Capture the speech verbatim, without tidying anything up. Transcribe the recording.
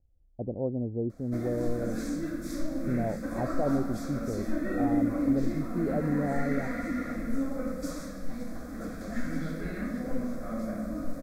like an organization where, you know, I started making t-shirts. Um, I'm going to be see M E I.